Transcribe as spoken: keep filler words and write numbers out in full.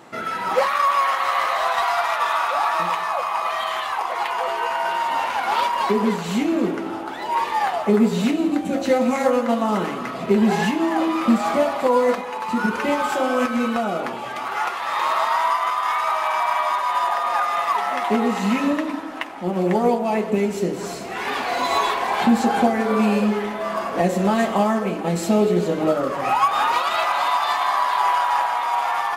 It was you. It was you who put your heart on the line. It was you who stepped forward to defend someone you love. It was you on a worldwide basis who supported me as my army, my soldiers of love.